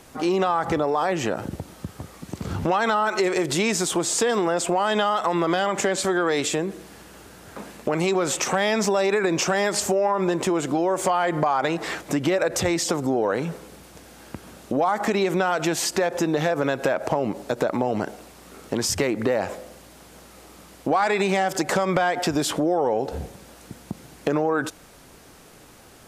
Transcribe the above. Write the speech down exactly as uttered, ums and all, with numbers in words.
Enoch and Elijah? Why not, if, if Jesus was sinless, why not on the Mount of Transfiguration, when he was translated and transformed into his glorified body to get a taste of glory, why could he have not just stepped into heaven at that, pom- at that moment and escaped death? Why did he have to come back to this world in order to